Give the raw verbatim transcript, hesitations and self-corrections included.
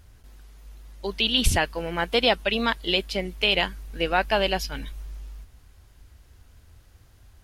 Utiliza como materia prima leche entera de vaca de la zona.